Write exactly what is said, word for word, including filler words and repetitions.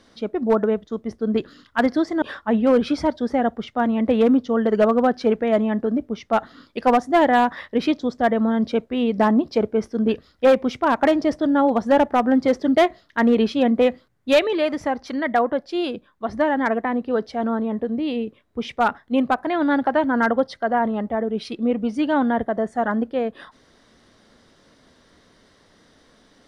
చెప్పి బోర్డు వైపు చూపిస్తుంది. అది చూసిన అయ్యో రిషి సార్ చూసారా పుష్ప అని అంటే ఏమీ చూడలేదు, గబగబా చెరిపే అని అంటుంది పుష్ప. ఇక వసుధార రిషి చూస్తాడేమో అని చెప్పి దాన్ని చెరిపేస్తుంది. ఏ పుష్ప అక్కడేం చేస్తున్నావు, వసుధార ప్రాబ్లం చేస్తుంటే అని రిషి అంటే ఏమీ లేదు సార్, చిన్న డౌట్ వచ్చి వసుధారని అడగటానికి వచ్చాను అని అంటుంది పుష్ప. నేను పక్కనే ఉన్నాను కదా, నన్ను అడగొచ్చు కదా అని అంటాడు రిషి. మీరు బిజీగా ఉన్నారు కదా సార్, అందుకే